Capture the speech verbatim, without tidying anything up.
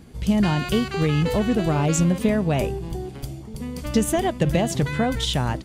Pin on eight green over the rise in the fairway. To set up the best approach shot,